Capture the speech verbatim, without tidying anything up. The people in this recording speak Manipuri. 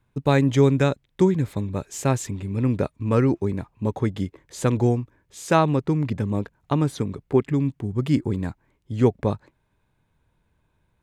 ꯑꯜꯄꯥꯏꯟ ꯖꯣꯟꯗ ꯇꯣꯏꯅ ꯐꯪꯕ ꯁꯥꯁꯤꯡꯒꯤ ꯃꯅꯨꯡꯗ ꯃꯔꯨꯑꯣꯏꯅ ꯃꯈꯣꯏꯒꯤ ꯁꯪꯒꯣꯝ, ꯁꯥ ꯃꯇꯨꯝꯒꯤꯗꯃꯛ ꯑꯃꯁꯨꯡ ꯄꯣꯠꯂꯨꯝ ꯄꯨꯕꯒꯤ ꯑꯣꯏꯅ ꯌꯣꯛꯄ